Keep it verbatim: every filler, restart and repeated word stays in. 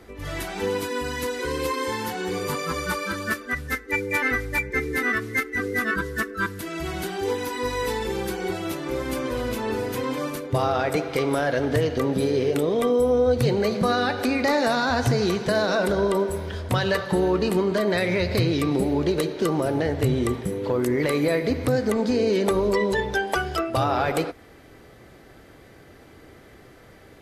வாடிக்கை மறந்ததும் ஏனோ என்னை வாட்டிட ஆசை தானோ மலர் கோடி முந்தன் அழகை மூடி வைத்து மனதை கொள்ளையடிப்பதும் ஏனோ வாடி